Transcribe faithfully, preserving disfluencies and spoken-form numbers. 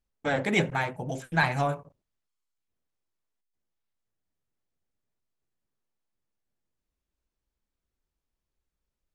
về cái điểm này của bộ phim này thôi.